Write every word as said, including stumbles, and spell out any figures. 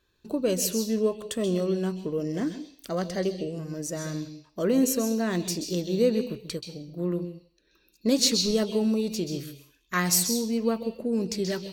Enkuba esuubirwa okutonnya olunaku lwonna awatali kuwummuzaamu olw'ensonga nti ebire bikutte ku ggulu, ne kibuyaga omuyitirivu asuubirwa kukuntira